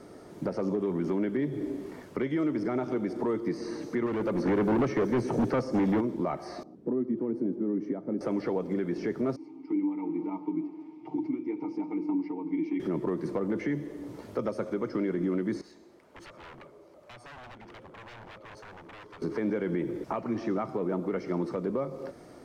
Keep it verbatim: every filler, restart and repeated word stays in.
და საზოგადოებრივი ზონები რეგიონების განახლების პროექტის პირველ ეტაპის ღირებულება შეადგენს ხუთას მილიონ ლარს. პროექტი ითვალისწინებს პირველ რიგში ახალი სამუშაო ადგილების შექმნას, ჩვენი ვარაუდით დაახლოებით თხუთმეტი ათასი ახალი სამუშაო ადგილი შეიქმნა პროექტის ფარგლებში და დასაქმდება ჩვენი რეგიონების ტენდერები აპრილში ახლავე ამ კვირაში გამოცხადება.